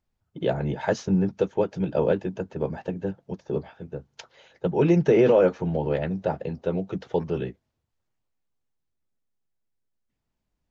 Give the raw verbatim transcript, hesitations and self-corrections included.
يعني حاسس إن أنت في وقت من الأوقات أنت بتبقى محتاج ده وأنت تبقى محتاج ده. طب قُل لي أنت إيه رأيك في الموضوع؟ يعني أنت أنت ممكن تفضّل إيه؟